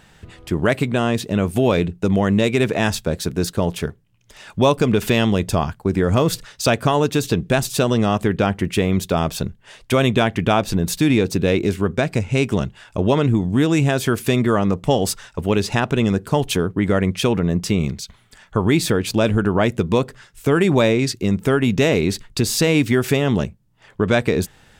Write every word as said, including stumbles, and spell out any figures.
to recognize and avoid the more negative aspects of this culture. Welcome to Family Talk with your host, psychologist and best-selling author, Doctor James Dobson. Joining Doctor Dobson in studio today is Rebecca Hagelin, a woman who really has her finger on the pulse of what is happening in the culture regarding children and teens. Her research led her to write the book, thirty Ways in thirty days to Save Your Family. Rebecca is